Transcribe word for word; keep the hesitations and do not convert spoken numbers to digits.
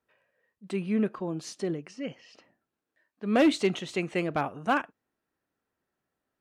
Do unicorns still exist? The most interesting thing about that